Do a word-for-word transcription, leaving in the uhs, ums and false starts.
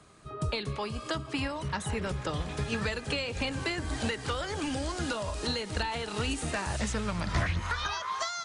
El Pollito Pío ha sido todo. Y ver que gente de todo el mundo le trae risa, eso es lo mejor.